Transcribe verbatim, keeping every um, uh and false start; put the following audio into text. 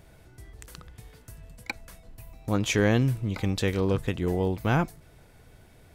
Once you're in, you can take a look at your world map.